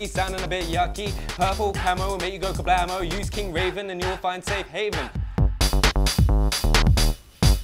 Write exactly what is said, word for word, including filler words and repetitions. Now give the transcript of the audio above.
Sounding a bit yucky. Purple camo, make you go kablamo. Use King Raven and you'll find safe haven.